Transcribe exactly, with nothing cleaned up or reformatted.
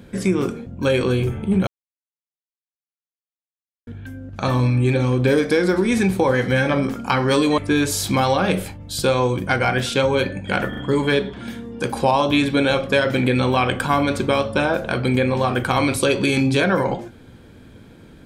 lately, you know. Um, you know, there, there's a reason for it, man. I'm, I really want this my life, so I gotta show it, gotta prove it. The quality's been up there. I've been getting a lot of comments about that. I've been getting a lot of comments lately in general.